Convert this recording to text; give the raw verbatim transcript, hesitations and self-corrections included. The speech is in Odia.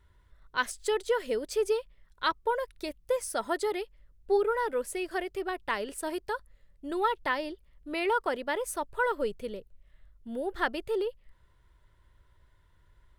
ଆଶ୍ଚର୍ଯ୍ୟ ହେଉଛି ଯେ ଆପଣ କେତେ ସହଜରେ ପୁରୁଣା ରୋଷେଇ ଘରେ ଥିବା ଟାଇଲ୍ ସହିତ ନୂଆ ଟାଇଲ୍ ମେଳ କରିବାରେ ସଫଳ ହୋଇଥିଲେ। ମୁଁ ଭାବିଥିଲି